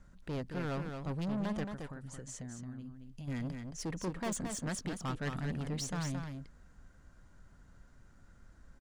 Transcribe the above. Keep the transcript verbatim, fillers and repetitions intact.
Be a girl or when your mother performs this ceremony, and suitable presents must be offered on either side.